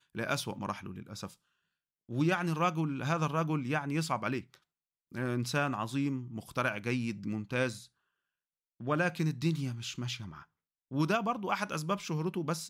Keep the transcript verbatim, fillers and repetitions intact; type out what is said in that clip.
لأسوأ مراحله للأسف. ويعني الرجل هذا الرجل يعني يصعب عليك، إنسان عظيم، مخترع جيد ممتاز، ولكن الدنيا مش ماشية معه. وده برضو أحد أسباب شهرته، بس